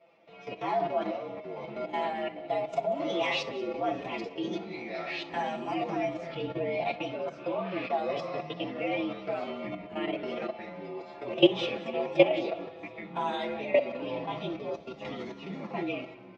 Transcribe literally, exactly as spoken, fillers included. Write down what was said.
Sekarang uh, dan sendiri actually was actually uh, my parents favorite. I think it was four hundred dollars, but they can vary from uh, you know nations and area. Uh, there, I think it was between two hundred.